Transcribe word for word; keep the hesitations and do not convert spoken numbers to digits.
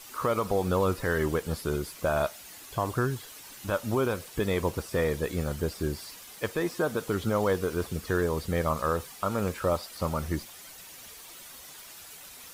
credible military witnesses that Tom Cruise that would have been able to say that, you know, this is, if they said that there's no way that this material is made on Earth, I'm going to trust someone who's